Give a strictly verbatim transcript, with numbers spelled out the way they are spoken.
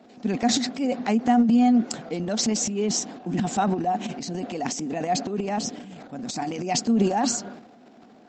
Pero el caso es que hay también, eh, no sé si es una fábula, eso de que la sidra de Asturias, cuando sale de Asturias,